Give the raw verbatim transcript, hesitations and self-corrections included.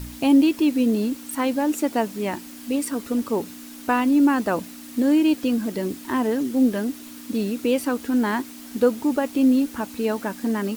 एनडीटीवीनि साइबाल चेटार्जीआ बे सावथुनखौ बानि मादाव नै रेटिं होदों आरो बुंदों दि बे सावथुना डग्गुबातीनि फाफ्लियाव गाखोनानै